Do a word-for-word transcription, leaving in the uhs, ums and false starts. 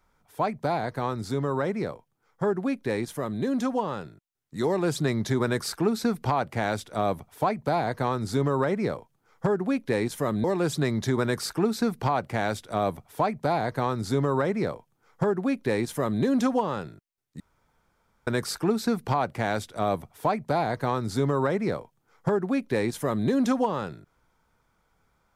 Fight Back on Zoomer Radio. Heard weekdays from noon to one. You're listening to an exclusive podcast of Fight Back on Zoomer Radio. Heard weekdays from You're listening to an exclusive podcast of Fight Back on Zoomer Radio. Heard weekdays from noon to one. An exclusive podcast of Fight Back on Zoomer Radio. Heard weekdays from noon to one.